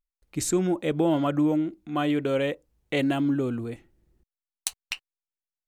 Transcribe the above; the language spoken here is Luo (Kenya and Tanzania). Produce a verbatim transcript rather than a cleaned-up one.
Kisumu e boma maduong' ma yudore e nam Lolwe.